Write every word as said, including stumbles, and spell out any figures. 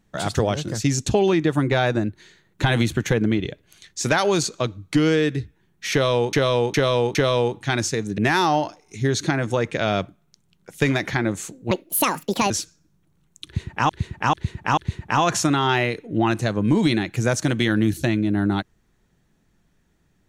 after watching okay. this. He's a totally different guy than kind of he's portrayed in the media. So that was a good show, show, show, show, kind of saved the day. Now, here's kind of like a thing that kind of went south because Al, Al, Al, Alex and I wanted to have a movie night because that's going to be our new thing in our not.